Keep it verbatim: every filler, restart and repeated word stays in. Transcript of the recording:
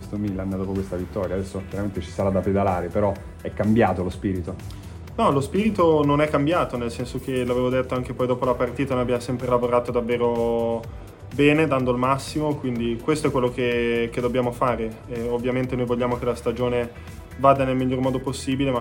questo Milan dopo questa vittoria? Adesso chiaramente ci sarà da pedalare, però è cambiato lo spirito? No, lo spirito non è cambiato, nel senso che l'avevo detto anche poi dopo la partita, noi abbiamo sempre lavorato davvero bene, dando il massimo, quindi questo è quello che, che dobbiamo fare. E ovviamente noi vogliamo che la stagione vada nel miglior modo possibile, ma